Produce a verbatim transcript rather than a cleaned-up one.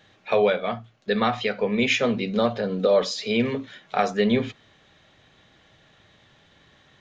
However, the Mafia Commission did not endorse him as the new